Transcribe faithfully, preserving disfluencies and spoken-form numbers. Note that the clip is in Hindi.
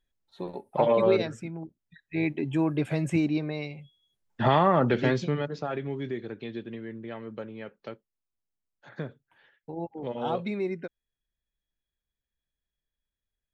सो आपकी कोई और ऐसी मूवी जो डिफेंस एरिया में हाँ, डिफेंस देखी? में मैंने सारी मूवी देख रखी है जितनी भी इंडिया में बनी है अब तक। ओ, आप और भी मेरी तरह।